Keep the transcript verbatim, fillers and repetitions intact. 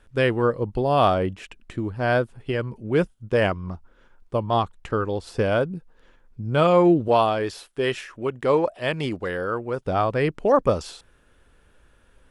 they were obliged to have him with them. The Mock Turtle said, "No wise fish would go anywhere without a porpoise."